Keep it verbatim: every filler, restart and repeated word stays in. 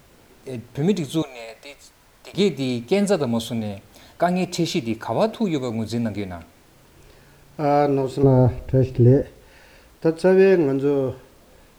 permitting zone ne dige di kenza da mosune kange cheshi di khawathu yoba ngujin nagina a nosna test le tatsawe nganjo